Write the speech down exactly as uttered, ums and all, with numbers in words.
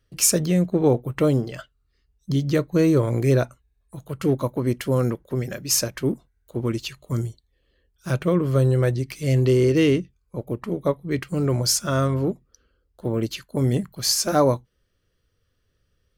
Emikisa gy'enkuba okutonnya gijja kweyongera okutuuka ku bitundu kkumi na bisatu ku buli kikumi, ate oluvannyuma gikendeere okutuuka ku bitundu musanvu ku buli kikumi ku ssaawa